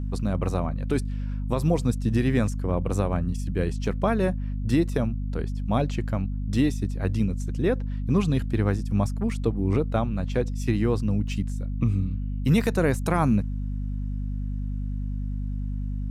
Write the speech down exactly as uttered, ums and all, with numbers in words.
образование. То есть возможности деревенского образования себя исчерпали детям, то есть мальчикам десять-одиннадцать лет, и нужно их перевозить в Москву, чтобы уже там начать серьезно учиться. Угу. И некоторая странность